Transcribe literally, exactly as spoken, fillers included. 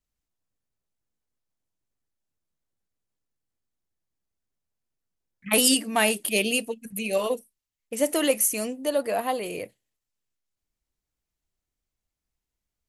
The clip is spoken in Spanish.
Ay, May Kelly, por Dios. Esa es tu lección de lo que vas a leer.